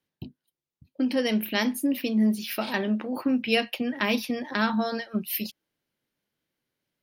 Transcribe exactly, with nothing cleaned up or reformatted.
Unter den Pflanzen finden sich vor allem Buchen, Birken, Eichen, Ahorne und Fichten.